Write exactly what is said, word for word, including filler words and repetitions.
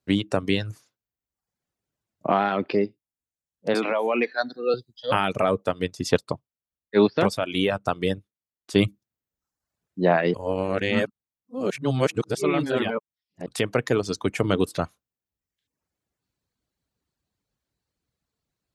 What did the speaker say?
Vi también. Ah, ok. El Raúl Alejandro, ¿lo has escuchado? Ah, el Raúl también, sí, cierto. ¿Te gusta? Rosalía también, sí. Ya, ya. Ore, ush, no, mush, no, eso lo sabía. Siempre que los escucho me gusta.